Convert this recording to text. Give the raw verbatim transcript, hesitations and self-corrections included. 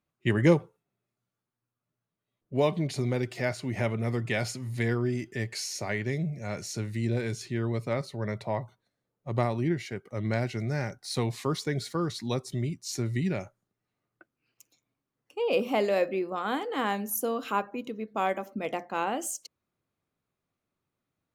Here we go. Welcome to the Metacast. We have another guest. Very exciting. Uh, Savita is here with us. We're going to talk about leadership. Imagine that. So first things first, let's meet Savita. Okay, hello everyone. I'm so happy to be part of Metacast.